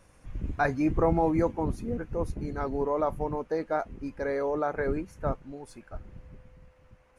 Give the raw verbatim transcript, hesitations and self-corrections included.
Allí promovió conciertos, inauguró la fonoteca y creó la revista "Música".